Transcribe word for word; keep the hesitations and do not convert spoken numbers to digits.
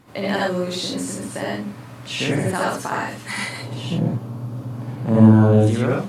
an evolution since then. Sure. Since I was five. Sure. And uh, zero?